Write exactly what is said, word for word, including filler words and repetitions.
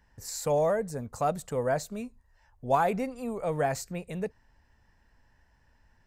swords and clubs to arrest me? Why didn't you arrest me in the